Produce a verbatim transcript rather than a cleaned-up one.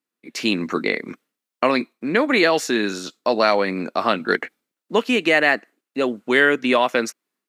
eighteen per game. I don't think nobody else is allowing one hundred. Looking again at you know where the offense